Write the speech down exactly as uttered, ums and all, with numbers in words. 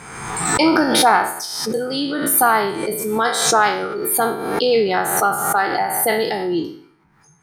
In contrast, the leeward side is much drier with some areas classified as semi-arid.